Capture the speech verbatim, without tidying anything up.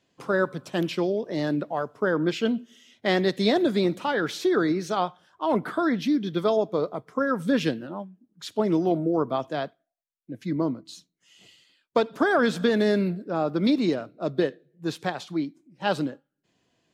prayer potential and our prayer mission. And at the end of the entire series, uh, I'll encourage you to develop a, a prayer vision, and I'll explain a little more about that in a few moments. But prayer has been in uh, the media a bit this past week, hasn't it?